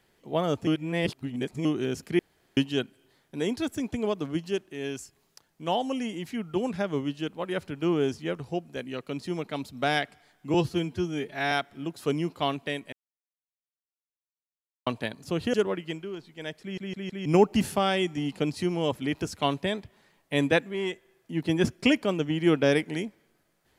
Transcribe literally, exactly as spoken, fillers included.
one of the things is create a widget. And the interesting thing about the widget is, normally if you don't have a widget, what you have to do is you have to hope that your consumer comes back, goes into the app, looks for new content, and content. So here what you can do is you can actually notify the consumer of latest content, and that way you can just click on the video directly,